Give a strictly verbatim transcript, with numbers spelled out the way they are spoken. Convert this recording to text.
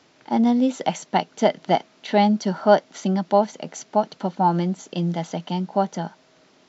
analysts expected that trend to hurt Singapore's export performance in the second quarter